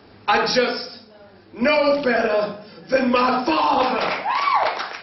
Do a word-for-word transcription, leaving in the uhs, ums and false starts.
I just know better than my father.